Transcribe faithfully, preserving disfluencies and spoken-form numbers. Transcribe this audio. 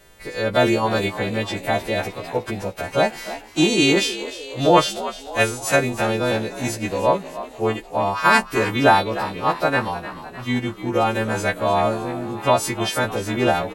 beli amerikai Magic kártyajátékot koppintották le, és most, ez szerintem egy nagyon izgi dolog, hogy a háttérvilágot, ami adta, nem a Gyűrűk ura, nem ezek a klasszikus fantasy világok,